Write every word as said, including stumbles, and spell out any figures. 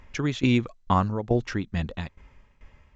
to receive honorable treatment at